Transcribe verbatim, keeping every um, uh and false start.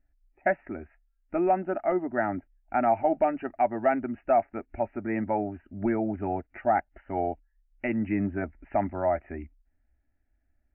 Teslas, the London Overground, and a whole bunch of other random stuff that possibly involves wheels or tracks or engines of some variety.